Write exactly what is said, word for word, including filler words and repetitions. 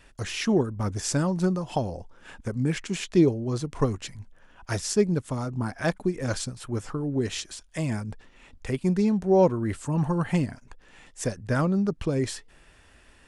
Assured by the sounds in the hall that Mister Steele was approaching, I signified my acquiescence with her wishes, and, taking the embroidery from her hand, sat down in the place